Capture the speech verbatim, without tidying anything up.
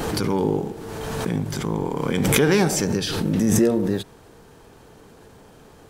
entrou, entrou em decadência, desde, diz ele, desde